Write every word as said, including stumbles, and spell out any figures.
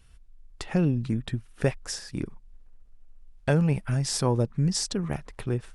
tell you to vex you. Only I saw that Mister Ratcliffe